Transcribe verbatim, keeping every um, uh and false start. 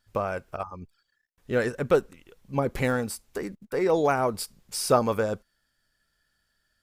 but um, you know, but my parents they they allowed some of it.